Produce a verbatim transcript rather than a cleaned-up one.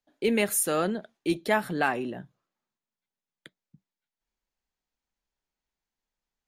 Emerson et Carlyle.